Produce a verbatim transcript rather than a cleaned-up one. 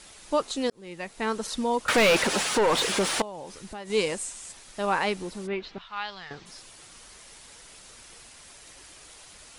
Fortunately, they found a small creek at the foot of the falls, and by this, they were able to reach the highlands.